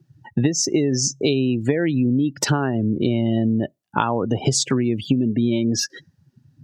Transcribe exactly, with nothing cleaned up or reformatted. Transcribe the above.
This is a very unique time in our the history of human beings.